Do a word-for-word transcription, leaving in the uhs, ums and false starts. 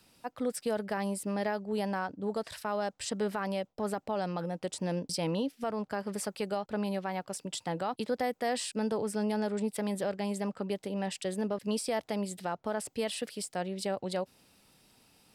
Jak ludzki organizm reaguje na długotrwałe przebywanie poza polem magnetycznym Ziemi w warunkach wysokiego promieniowania kosmicznego. I tutaj też będą uwzględnione różnice między organizmem kobiety i mężczyzny, bo w misji Artemis dwa po raz pierwszy w historii wzięła udział